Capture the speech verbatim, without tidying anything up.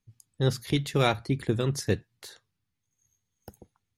Inscrite sur l'article vingt-sept.